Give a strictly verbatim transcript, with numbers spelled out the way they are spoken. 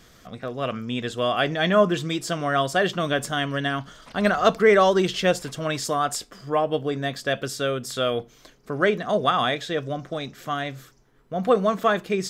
We got a lot of meat as well. I, I know there's meat somewhere else. I just don't got time right now. I'm going to upgrade all these chests to twenty slots probably next episode. So for right now... Oh, wow. I actually have one point five... one point one five K